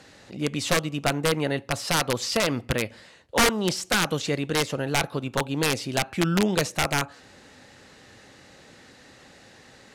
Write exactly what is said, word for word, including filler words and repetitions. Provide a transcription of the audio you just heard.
gli episodi di pandemia nel passato, sempre ogni stato si è ripreso nell'arco di pochi mesi. La più lunga è stata